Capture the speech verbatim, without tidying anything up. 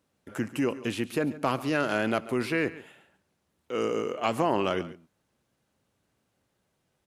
La culture égyptienne parvient à un apogée euh, avant la